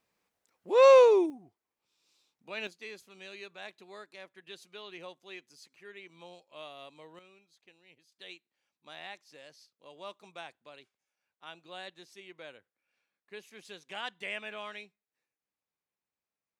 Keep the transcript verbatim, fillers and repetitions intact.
Woo! Buenos dias, familia. Back to work after disability. Hopefully, if the security mo- uh, maroons can reinstate my access. Well, welcome back, buddy. I'm glad to see you better. Christopher says, God damn it, Arnie.